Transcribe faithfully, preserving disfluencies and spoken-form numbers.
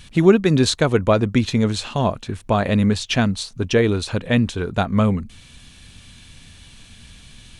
He would have been discovered by the beating of his heart if by any mischance the jailers had entered at that moment.